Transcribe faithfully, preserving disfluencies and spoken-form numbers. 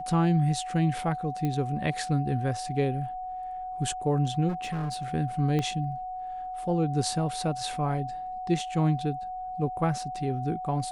time, his trained faculties of an excellent investigator, who scorns no chance of information, followed the self-satisfied, disjointed loquacity of the constable.